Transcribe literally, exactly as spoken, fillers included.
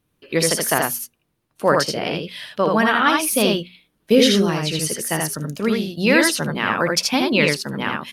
your success for today. But when I say visualize your success from three years from now or ten years from now,